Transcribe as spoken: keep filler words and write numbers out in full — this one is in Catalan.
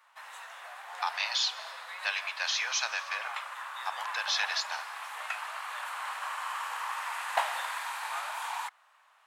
A més, la limitació s'ha de fer amb un tercer estat.